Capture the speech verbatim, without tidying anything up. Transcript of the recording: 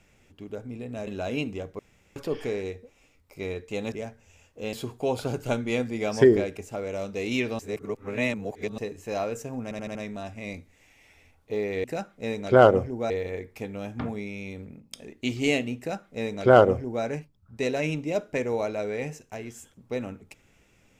culturas milenarias en la India, por supuesto que, que tiene en sus cosas también, digamos, sí. que hay que saber a dónde ir, dónde remos, que se, se da a veces una, una imagen eh, en claro. algunos lugares eh, que no es muy higiénica en algunos claro. lugares de la India, pero a la vez hay, bueno,